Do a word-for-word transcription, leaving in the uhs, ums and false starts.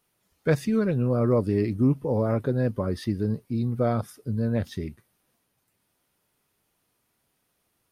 Beth yw'r enw a roddir i grŵp o organebau sydd yn un fath yn enetig?